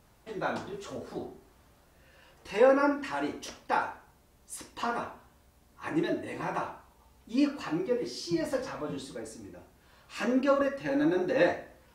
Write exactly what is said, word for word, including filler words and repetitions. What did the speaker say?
다음에 조후. 태어난 달이 춥다, 습하다, 아니면 냉하다. 이 관계를 시에서 잡아줄 수가 있습니다. 한겨울에 태어났는데